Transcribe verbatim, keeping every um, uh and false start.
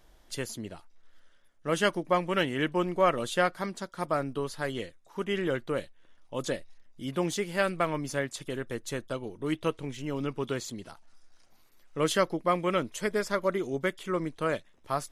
제스입니다. 러시아 국방부는 일본과 러시아 캄차카반도 사이의 쿠릴 열도에 어제 이동식 해안방어미사일 체계를 배치했다고 로이터 통신이 오늘 보도했습니다. 러시아 국방부는 최대 사거리 오백 킬로미터의 바스트